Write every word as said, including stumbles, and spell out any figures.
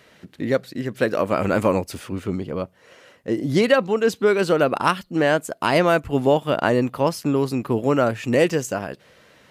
Ich habe ich hab vielleicht auch einfach noch zu früh für mich, aber jeder Bundesbürger soll am achten März einmal pro Woche einen kostenlosen Corona-Schnelltest erhalten.